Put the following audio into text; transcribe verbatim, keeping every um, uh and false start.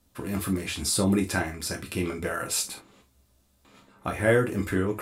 for information so many times I became embarrassed. I hired Imperial